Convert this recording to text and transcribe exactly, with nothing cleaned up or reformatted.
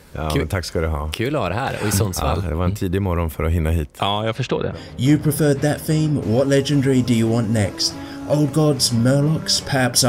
Ja, men tack ska du ha. Kul att ha det här och i Sundsvall. Ja, det var en tidig morgon för att hinna hit. Ja, jag förstår det. You preferred that theme? What legendary do you want next? Old gods, Murlocs, perhaps